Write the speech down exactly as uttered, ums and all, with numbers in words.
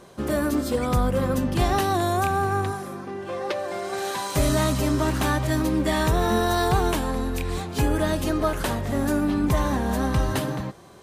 yorimga tilagim bor xatimda, yuragim bor xatimda.